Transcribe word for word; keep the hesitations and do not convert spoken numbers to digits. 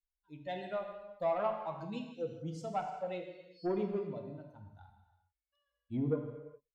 इटालीर तरल अग्नि और विष बाष्प पोड़ी होई मरी न था। यूरोप